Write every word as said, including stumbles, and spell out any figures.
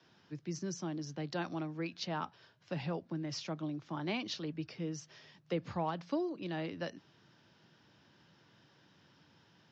With business owners, they don't want to reach out for help when they're struggling financially because they're prideful, you know, that